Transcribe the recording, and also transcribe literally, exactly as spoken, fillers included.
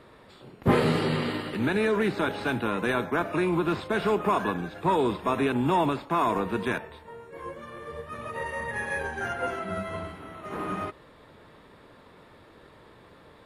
In many a research center, they are grappling with the special problems posed by the enormous power of the jet.